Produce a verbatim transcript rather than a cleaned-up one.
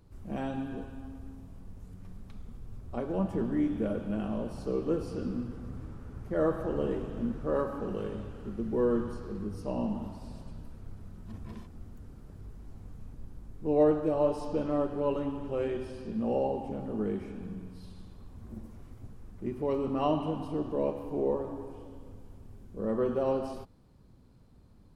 And I want to read that now, so listen carefully and prayerfully to the words of the psalmist. Lord, thou hast been our dwelling place in all generations. Before the mountains were brought forth, wherever thou hast